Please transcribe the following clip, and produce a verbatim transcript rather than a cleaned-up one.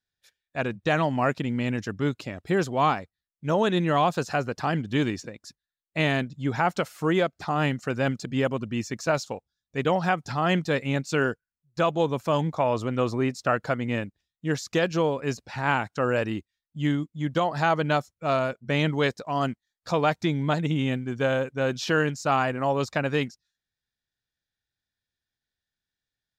at a dental marketing manager boot camp. Here's why. No one in your office has the time to do these things. And you have to free up time for them to be able to be successful. They don't have time to answer double the phone calls when those leads start coming in. Your schedule is packed already. You you don't have enough uh, bandwidth on collecting money and the, the insurance side and all those kind of things.